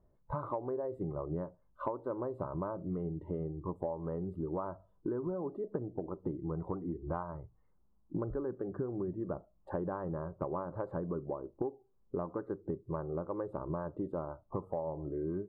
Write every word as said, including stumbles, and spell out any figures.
ถ้าเขาไม่ได้สิ่งเหล่านี้เขาจะไม่สามารถ maintain performance หรือว่า level ที่เป็นปกติเหมือนคนอื่นได้มันก็เลยเป็นเครื่องมือที่แบบใช้ได้นะแต่ว่าถ้าใช้บ่อยๆปุ๊บเราก็จะติดมันแล้วก็ไม่สามารถที่จะ perform หรือ